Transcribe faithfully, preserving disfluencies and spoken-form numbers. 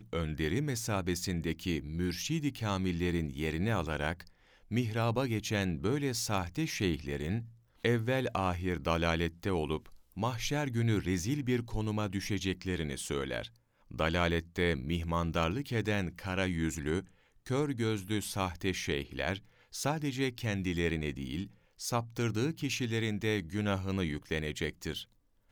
önderi mesabesindeki mürşid-i kamillerin yerini alarak, mihraba geçen böyle sahte şeyhlerin, evvel ahir dalalette olup, mahşer günü rezil bir konuma düşeceklerini söyler. Dalalette mihmandarlık eden kara yüzlü, kör gözlü sahte şeyhler, sadece kendilerini değil, saptırdığı kişilerin de günahını yüklenecektir.